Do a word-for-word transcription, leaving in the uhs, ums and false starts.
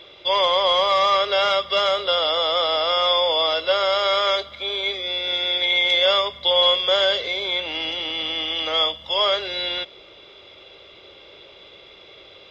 قال بلى ولكن ليطمئن قلبي